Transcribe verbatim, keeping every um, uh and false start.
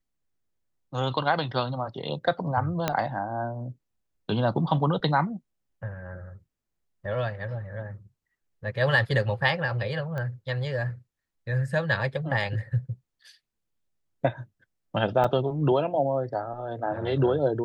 Ừ, con gái bình thường nhưng mà chỉ cắt tóc Ừ. ngắn với lại hả, kiểu như là cũng không có nữ tính lắm. À, hiểu rồi hiểu rồi hiểu rồi, là kiểu làm chỉ được một phát là ông nghĩ luôn hả, nhanh như vậy. Kiểu sớm nở chóng Ừ. tàn. Mà thật ra tôi cũng đuối lắm ông ơi, trời ơi làm cái đấy đuối À, rồi.